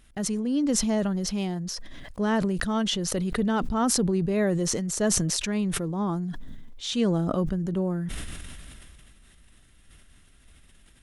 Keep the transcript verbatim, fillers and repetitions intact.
as he leaned his head on his hands, gladly conscious that he could not possibly bear this incessant strain for long, Sheila opened the door.